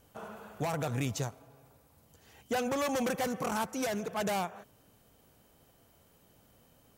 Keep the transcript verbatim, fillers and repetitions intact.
warga gereja yang belum memberikan perhatian kepada